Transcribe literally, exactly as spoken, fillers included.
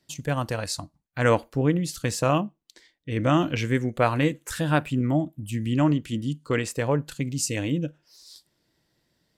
super intéressant. Alors, pour illustrer ça, eh ben, je vais vous parler très rapidement du bilan lipidique cholestérol triglycérides.